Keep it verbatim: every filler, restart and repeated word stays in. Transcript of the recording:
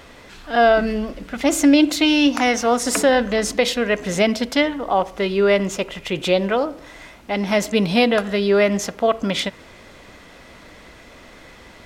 Um, Professor Mitri has also served as Special Representative of the U N Secretary General and has been head of the U N Support Mission.